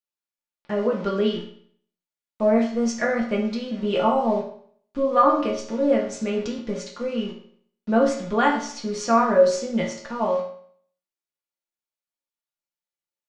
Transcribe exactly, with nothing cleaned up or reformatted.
I would believe. For if this earth indeed be all, who longest lives may deepest grieve, most blest who sorrows soonest call.